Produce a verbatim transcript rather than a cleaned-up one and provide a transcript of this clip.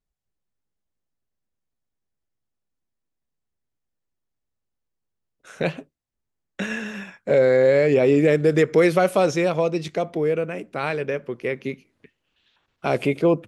É, e aí ainda depois vai fazer a roda de capoeira na Itália, né? Porque aqui, aqui que eu